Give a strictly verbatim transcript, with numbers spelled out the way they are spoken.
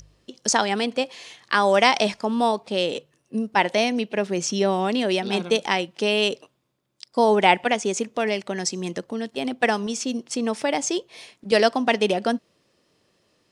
O sea, obviamente ahora es como que parte de mi profesión y obviamente claro. hay que cobrar, por así decir, por el conocimiento que uno tiene, pero a mí si, si no fuera así, yo lo compartiría con